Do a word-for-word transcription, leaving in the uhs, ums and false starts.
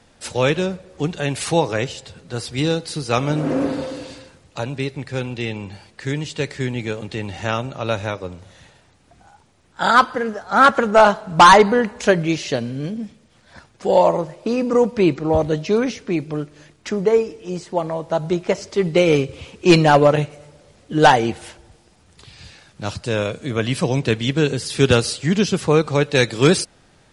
Freude und ein Vorrecht, dass wir zusammen anbeten können den König der Könige und den Herrn aller Herren. After, after the Bible tradition, for Hebrew people or the Jewish people, today is one of the biggest day in our life. Nach der Überlieferung der Bibel ist für das jüdische Volk heute der größte